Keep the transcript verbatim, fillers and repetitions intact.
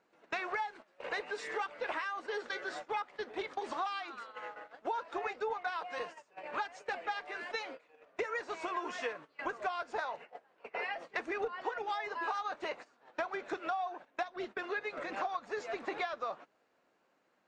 They rent. They've destructed houses. They've destructed people's lives. What can we do about this? Let's step back and think. There is a solution with God's help. If we would put away the politics, then we could know that we've been living and coexisting together.